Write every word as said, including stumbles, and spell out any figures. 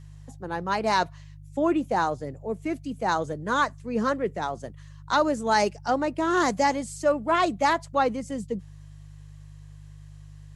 investment. I might have forty thousand or fifty thousand, not three hundred thousand. I was like, oh my God, that is so right. That's why this is the